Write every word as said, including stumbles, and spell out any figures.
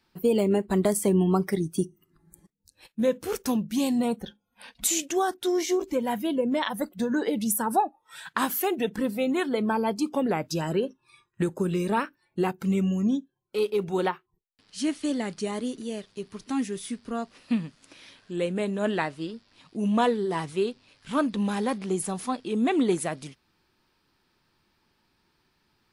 les mains pendant ces moments critiques. Mais pour ton bien-être, tu dois toujours te laver les mains avec de l'eau et du savon afin de prévenir les maladies comme la diarrhée, le choléra, la pneumonie et Ebola. J'ai fait la diarrhée hier et pourtant je suis propre. Les mains non lavées ou mal lavées rendent malades les enfants et même les adultes.